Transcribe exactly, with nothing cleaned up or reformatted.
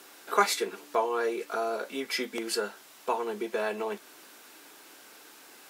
A question by uh, YouTube user Barnaby Bear nine.